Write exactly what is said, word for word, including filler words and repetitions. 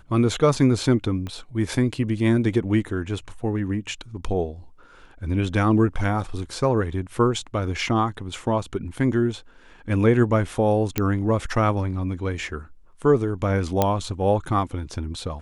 On discussing the symptoms, we think he began to get weaker just before we reached the pole, and then his downward path was accelerated first by the shock of his frostbitten fingers, and later by falls during rough traveling on the glacier, further by his loss of all confidence in himself.